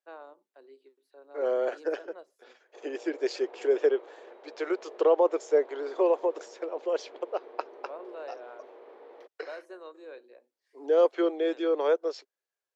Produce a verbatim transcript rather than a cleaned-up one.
Tamam. Aleykümselam. Ee, İyiyim, sen nasılsın? İyidir, teşekkür ederim. Bir türlü tutturamadık, senkronize olamadık selamlaşmada. Vallahi ya. Bazen oluyor öyle. Ne yapıyorsun, ne ediyorsun, hayat nasıl?